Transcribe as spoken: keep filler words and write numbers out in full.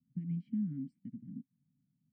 Va néixer a Amsterdam.